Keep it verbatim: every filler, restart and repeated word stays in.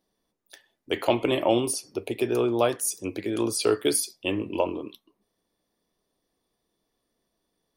The company owns the Piccadilly Lights in Piccadilly Circus in London.